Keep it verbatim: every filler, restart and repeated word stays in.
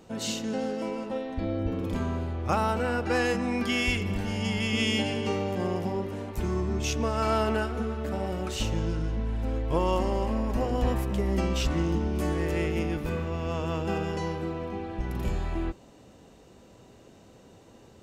Bana ben gidiyor düşmana karşı. Of gençliğim eyvah.